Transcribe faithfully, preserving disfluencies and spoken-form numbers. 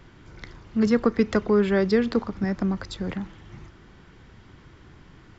где купить такую же одежду как на этом актере